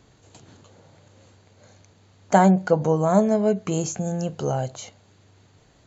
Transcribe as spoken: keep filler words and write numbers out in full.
танька буланова песня не плачь